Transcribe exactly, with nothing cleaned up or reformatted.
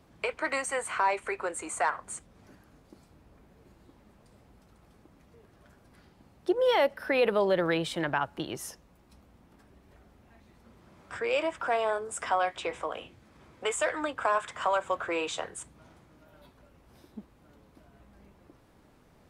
It produces high-frequency sounds. Give me a creative alliteration about these. Creative crayons color cheerfully. They certainly craft colorful creations.